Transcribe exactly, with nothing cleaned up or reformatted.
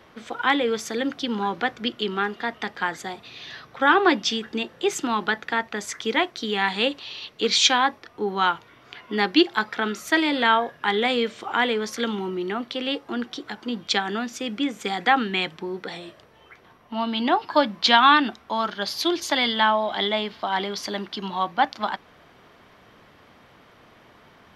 अलैहि वसल्लम की मोहब्बत भी ईमान का तकाज़ा है। कुरान मजीद ने इस मोहब्बत का तज़किरा किया है। इरशाद हुआ, नबी अकरम सल्लल्लाहु अलैहि वसल्लम मोमिनों के लिए उनकी अपनी जानों से भी ज़्यादा महबूब है। मोमिनों को जान और रसूल सल्लल्लाहु अलैहि वसल्लम की मोहब्बत व